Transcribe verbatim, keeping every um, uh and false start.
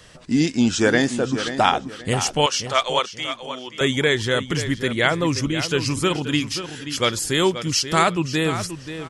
e ingerência do Estado. Em resposta ao artigo da Igreja Presbiteriana, o jurista José Rodrigues esclareceu que o Estado deve